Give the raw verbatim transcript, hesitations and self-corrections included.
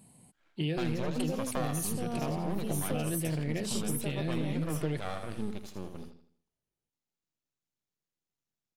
Y yo dije, aquí no trabajo, yo trabajo para comprarle de regreso, porque, pero